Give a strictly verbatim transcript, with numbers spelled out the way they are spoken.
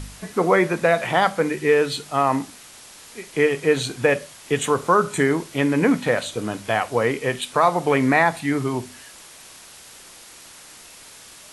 The way that that happened is, um, is that it's referred to in the New Testament that way. It's probably Matthew who